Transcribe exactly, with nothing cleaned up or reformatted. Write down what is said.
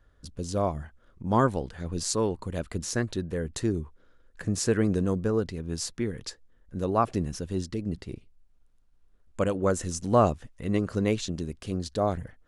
was bizarre, marveled how his soul could have consented thereto, considering the nobility of his spirit and the loftiness of his dignity. But it was his love and inclination to the king's daughter